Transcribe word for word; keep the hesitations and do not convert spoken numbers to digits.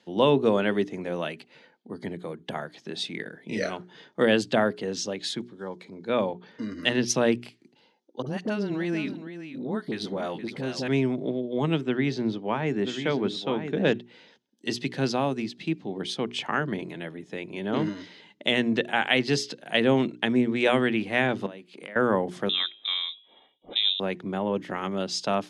logo and everything, they're like, we're going to go dark this year, you yeah. know, or as dark as like Supergirl can go. Mm-hmm. And it's like, well, that doesn't really, doesn't really work as well because, I mean, one of the reasons why this show was so good is because all of these people were so charming and everything, you know? Mm-hmm. And I just, I don't, I mean, we already have like Arrow for like melodrama stuff.